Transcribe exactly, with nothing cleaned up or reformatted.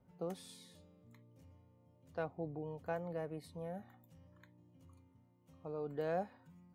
Terus kita hubungkan garisnya. Kalau udah,